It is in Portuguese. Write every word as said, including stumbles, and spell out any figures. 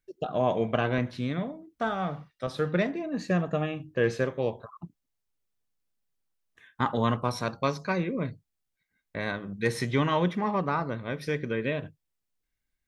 Tá, ó, o Bragantino tá, tá surpreendendo esse ano também. Terceiro colocado. Ah, o ano passado quase caiu, ué. É, decidiu na última rodada. Vai pra você que doideira.